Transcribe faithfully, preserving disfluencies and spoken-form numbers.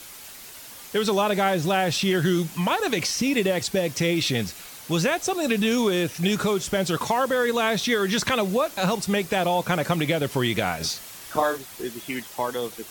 There was a lot of guys last year who might have exceeded expectations. Was that something to do with new coach Spencer Carberry last year, or just kind of what helps make that all kind of come together for you guys? Carb is a huge part of the